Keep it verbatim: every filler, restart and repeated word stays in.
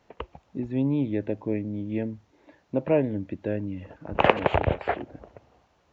Извини, я такое не ем. На правильном питании, а ты наша посуда.